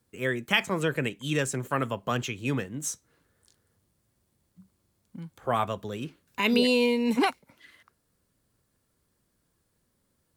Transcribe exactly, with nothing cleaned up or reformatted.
area. Taxxons aren't going to eat us in front of a bunch of humans. Probably. I mean...